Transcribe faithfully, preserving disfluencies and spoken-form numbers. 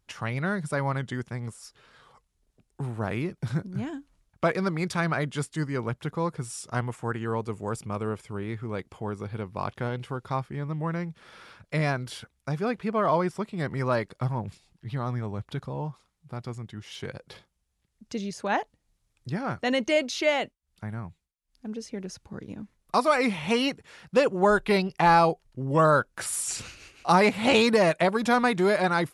trainer because I want to do things right. Yeah. But in the meantime, I just do the elliptical because I'm a forty-year-old divorced mother of three who like pours a hit of vodka into her coffee in the morning. And I feel like people are always looking at me like, oh, you're on the elliptical? That doesn't do shit. Did you sweat? Yeah. Then it did shit. I know. I'm just here to support you. Also, I hate that working out works. I hate it. Every time I do it and I